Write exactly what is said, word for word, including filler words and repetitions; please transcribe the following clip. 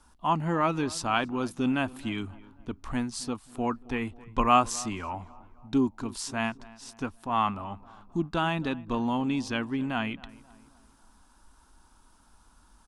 On her other side was the nephew, the Prince of Forte Braccio, Duke of Sant Stefano, who dined at Bologna's every night.